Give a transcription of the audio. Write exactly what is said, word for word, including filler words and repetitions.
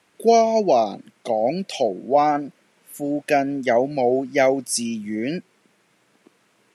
瓜環港島灣附近有無幼稚園？